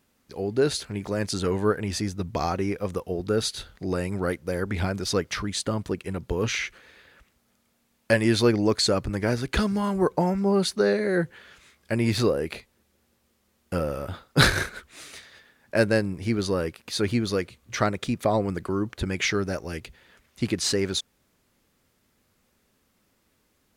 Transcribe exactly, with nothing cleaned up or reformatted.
oldest, and he glances over and he sees the body of the oldest laying right there behind this like tree stump, like in a bush. And he just like looks up and the guy's like, come on, we're almost there. And he's like, uh, and then he was like, so he was like trying to keep following the group to make sure that like he could save his